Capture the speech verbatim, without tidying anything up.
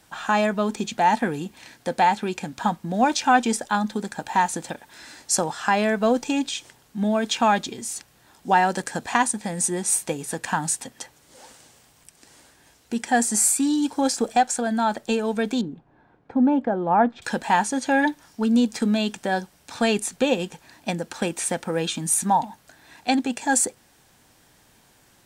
higher voltage battery, the battery can pump more charges onto the capacitor. So higher voltage, more charges, while the capacitance stays a constant. Because C equals to epsilon naught A over D, to make a large capacitor, we need to make the plates big and the plate separation small. And because